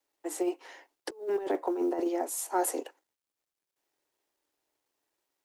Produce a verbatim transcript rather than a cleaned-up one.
tú me recomendarías hacer?